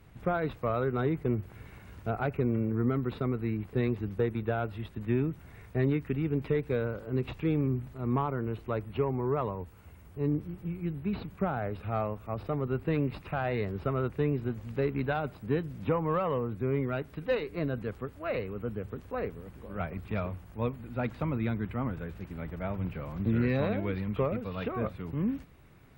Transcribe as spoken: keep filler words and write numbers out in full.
Surprise, Father. Now you can, uh, I can remember some of the things that baby dads used to do, and you could even take a, an extreme uh, modernist like Joe Morello, and you'd be surprised how, how some of the things tie in. Some of the things that baby dads did, Joe Morello is doing right today in a different way, with a different flavor, of course. Right, Joe. Well, like some of the younger drummers, I was thinking like of Alvin Jones or yes, Tony Williams, course, people like sure. this who... Mm-hmm.